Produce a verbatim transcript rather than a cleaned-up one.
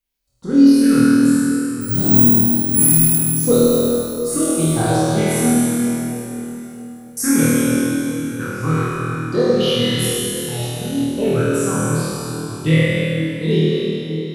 Three birds, blue, fur. Sophie has three sons. Similarly, the verb delicious has three ovowel sounds: de, li,